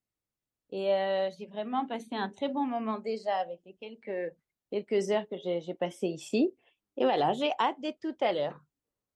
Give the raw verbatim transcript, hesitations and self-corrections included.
Et euh, j'ai vraiment passé un très bon moment déjà avec les quelques, quelques heures que j'ai, j'ai passées ici. Et voilà, j'ai hâte d'être tout à l'heure.